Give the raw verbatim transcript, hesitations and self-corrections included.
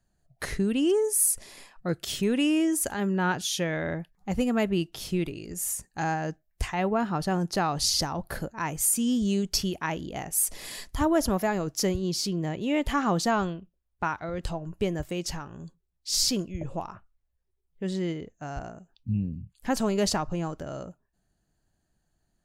cooties or cuties. I'm not sure. I think it might be cuties. 呃，台湾好像叫小可爱 C U T I E S。 它为什么非常有争议性呢？因为它好像把儿童变得非常性欲化，就是呃，嗯，他从一个小朋友的